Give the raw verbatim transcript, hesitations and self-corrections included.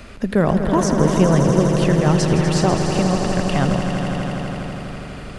The girl, possibly feeling a little curiosity herself, came up with her candle.